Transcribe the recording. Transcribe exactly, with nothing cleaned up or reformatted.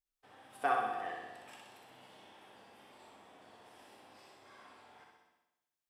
Fountain pen.